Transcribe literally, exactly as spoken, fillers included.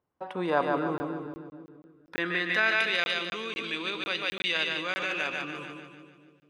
tatu ya bluu. Pembe tatu ya bluu imewekwa juu ya duara la bluu.